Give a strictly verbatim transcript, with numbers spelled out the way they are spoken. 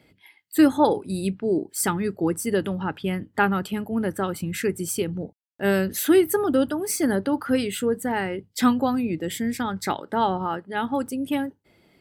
最后以一部享誉国际的动画片《大闹天宫》的造型设计谢幕。呃，所以这么多东西呢，都可以说在张光宇的身上找到哈。然后今天